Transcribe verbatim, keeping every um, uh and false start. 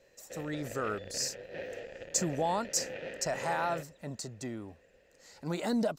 three verbs: to want, to have, and to do. And we end up